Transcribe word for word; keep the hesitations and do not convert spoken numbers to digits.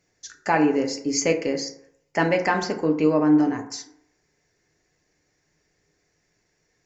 càlides i seques, també camps de cultiu abandonats.